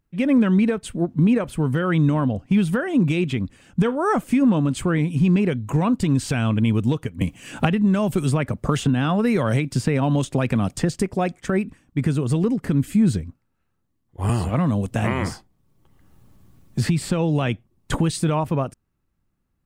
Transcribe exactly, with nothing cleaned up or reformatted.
Beginning their meetups were, meetups were very normal. He was very engaging. There were a few moments where he, he made a grunting sound and he would look at me. I didn't know if it was like a personality or I hate to say almost like an autistic-like trait because it was a little confusing. Wow. So I don't know what that mm. is. Is he so like twisted off about